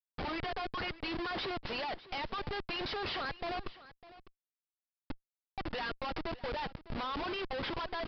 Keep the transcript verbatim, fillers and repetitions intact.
কুড়ি টাকা করে তিন মাসের রিয়াজ একত্রে তিনশো সাতান্ন গ্রাম পঞ্চায়েত প্রধান মামনি বসুমাতার